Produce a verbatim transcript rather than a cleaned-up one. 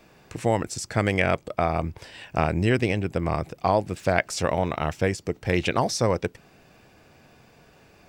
performance is coming up um, uh, near the end of the month. All the facts are on our Facebook page and also at the